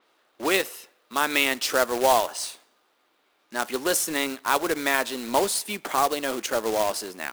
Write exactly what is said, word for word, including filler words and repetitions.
with my man Trevor Wallace. Now, if you're listening, I would imagine most of you probably know who Trevor Wallace is now.